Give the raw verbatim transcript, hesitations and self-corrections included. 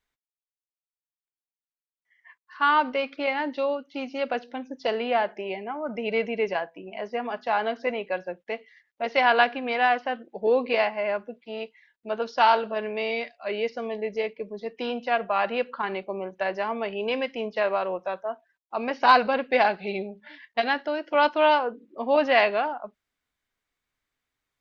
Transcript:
हाँ, आप देखिए ना, जो चीजें बचपन से चली आती है ना वो धीरे धीरे जाती है, ऐसे हम अचानक से नहीं कर सकते। वैसे हालांकि मेरा ऐसा हो गया है अब कि मतलब साल भर में अ, ये समझ लीजिए कि मुझे तीन चार बार ही अब खाने को मिलता है, जहाँ महीने में तीन चार बार होता था अब मैं साल भर पे आ गई हूँ। है ना, तो ये थोड़ा थोड़ा हो जाएगा अब।